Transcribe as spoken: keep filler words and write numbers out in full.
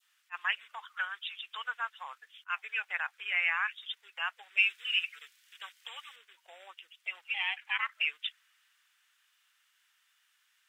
a mais importante de todas as rodas. A biblioterapia é a arte de cuidar por meio do livro. Então, todos os encontros têm um viés terapêutico.